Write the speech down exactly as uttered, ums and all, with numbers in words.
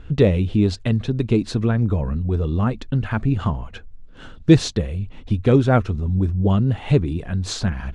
day he has entered the gates of Langoran with a light and happy heart. This day he goes out of them with one heavy and sad